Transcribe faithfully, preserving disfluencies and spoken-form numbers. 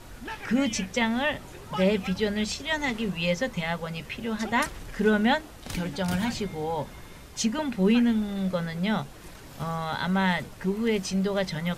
그 직장을 내 비전을 실현하기 위해서 대학원이 필요하다? 그러면 결정을 하시고, 지금 보이는 거는요, 어, 아마 그 후에 진도가 전혀